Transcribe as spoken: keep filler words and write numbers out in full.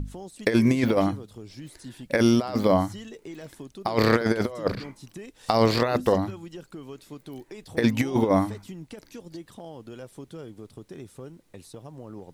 el nido, el lado, alrededor, al rato, el yugo.